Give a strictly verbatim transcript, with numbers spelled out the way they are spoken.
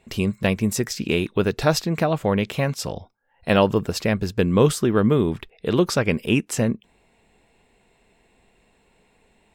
eighteenth, nineteen sixty-eight with a Tustin, California cancel, and although the stamp has been mostly removed, it looks like an eight cent